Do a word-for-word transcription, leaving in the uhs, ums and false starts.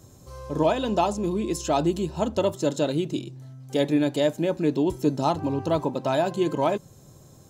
Royal अंदाज में हुई इस शादी की हर तरफ चर्चा रही थी। कैटरीना कैफ ने अपने दोस्त सिद्धार्थ मल्होत्रा को बताया कि एक रॉयल